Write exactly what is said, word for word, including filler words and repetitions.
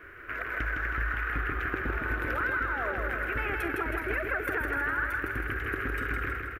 Wow! You made it through quite a few first time around.